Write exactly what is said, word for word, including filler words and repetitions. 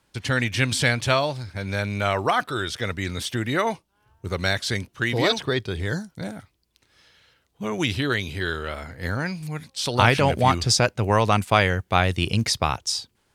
Attorney Jim Santel, and then uh, Rocker is going to be in the studio with a MaxInc preview. Well, that's great to hear. Yeah. What are we hearing here, uh, Aaron? What selection? I Don't Want you... to Set the World on Fire by the Ink Spots.